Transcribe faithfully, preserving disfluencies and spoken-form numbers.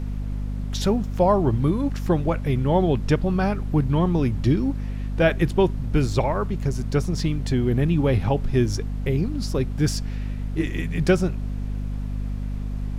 so far removed from what a normal diplomat would normally do that it's both bizarre because it doesn't seem to in any way help his aims. Like this, it, it doesn't